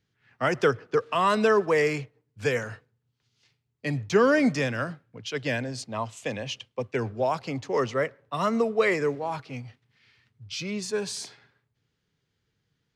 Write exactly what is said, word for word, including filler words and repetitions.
All right, they're, they're on their way there. And during dinner, which again is now finished, but they're walking towards, right? On the way they're walking, Jesus